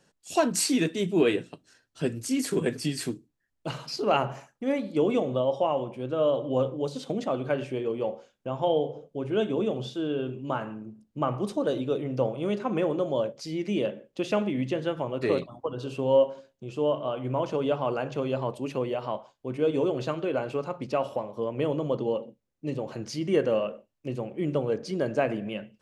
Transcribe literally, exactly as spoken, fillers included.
换气的地步而已，很很基础，很基础。啊，是吧？因为游泳的话，我觉得我我是从小就开始学游泳，然后我觉得游泳是蛮蛮不错的一个运动，因为它没有那么激烈，就相比于健身房的课对，程，或者是说你说呃羽毛球也好，篮球也好，足球也好，我觉得游泳相对来说它比较缓和，没有那么多那种很激烈的那种运动的机能在里面。